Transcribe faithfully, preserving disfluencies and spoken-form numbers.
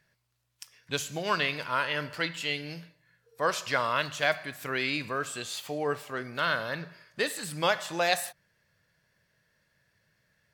This morning I am preaching First John chapter three, verses four through nine. This is much less